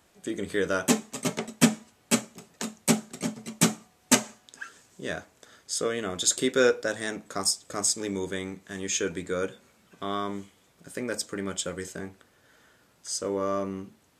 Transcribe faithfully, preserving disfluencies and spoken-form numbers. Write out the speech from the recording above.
if you can hear that. Yeah, so you know, just keep it that hand const constantly moving, and you should be good. Um, I think that's pretty much everything. So um,